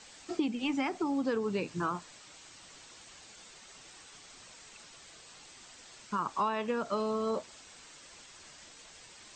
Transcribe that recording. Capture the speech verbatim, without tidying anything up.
Series है तो वो जरूर देखना। हाँ और अ,